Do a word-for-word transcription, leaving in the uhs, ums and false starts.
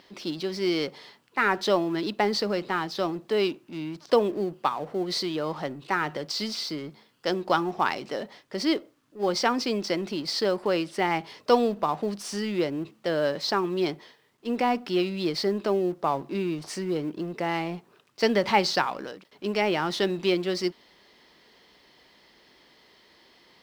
题就是大众，我们一般社会大众对于动物保护是有很大的支持跟关怀的，可是我相信整体社会在动物保护资源的上面，应该给予野生动物保育资源应该真的太少了，应该也要顺便就是